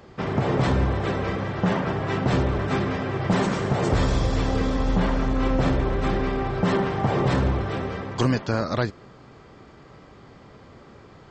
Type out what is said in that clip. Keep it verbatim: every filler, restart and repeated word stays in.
Құрметті радио